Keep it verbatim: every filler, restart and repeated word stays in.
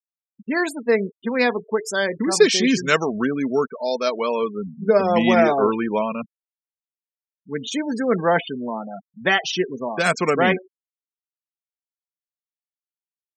Here's the thing. Can we have a quick side Can we say she's never really worked all that well other than uh, immediate well, early Lana? When she was doing Russian Lana, that shit was awesome. That's what I right? mean.